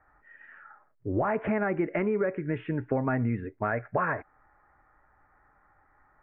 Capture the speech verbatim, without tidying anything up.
Why can't I get any recognition for my music, Mike? Why?